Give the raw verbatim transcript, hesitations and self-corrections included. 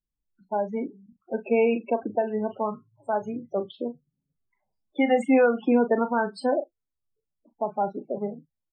Fácil. Ok, capital de Japón. Fácil, Tokio. ¿Quién escribió El Quijote de la Mancha? Está fácil también.